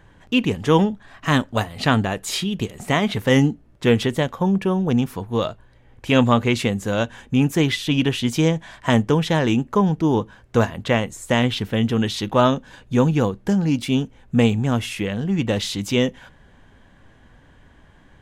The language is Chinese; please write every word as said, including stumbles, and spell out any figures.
一点钟和晚上的七点三十分，准时在空中为您服务。听众朋友可以选择您最适宜的时间，和东山林共度短暂三十分钟的时光，拥有邓丽君美妙旋律的时间。